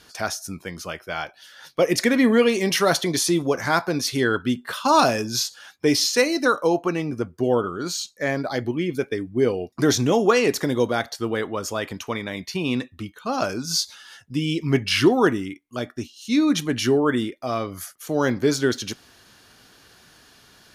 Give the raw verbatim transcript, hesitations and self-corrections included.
tests and things like that. But it's going to be really interesting to see what happens here, because they say they're opening the borders, and I believe that they will. There's no way it's going to go back to the way it was like in twenty nineteen, because the majority, like the huge majority of foreign visitors to Japan